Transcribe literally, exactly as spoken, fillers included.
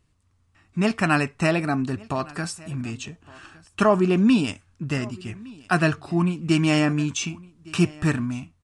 Nel canale Telegram del podcast, invece, trovi le mie dediche ad alcuni dei miei amici che per me